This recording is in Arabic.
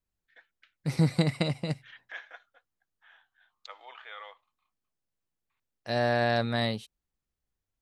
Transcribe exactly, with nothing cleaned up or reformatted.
طب قول خيارات. آه ماشي.